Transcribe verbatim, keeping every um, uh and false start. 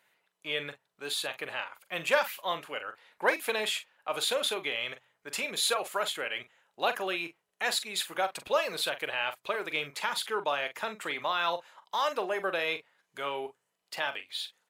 in the second half. And Jeff on Twitter, great finish of a so-so game. The team is so frustrating. Luckily, Eskies forgot to play in the second half. Player of the game, Tasker by a country mile. On to Labor Day. Go Tabbies.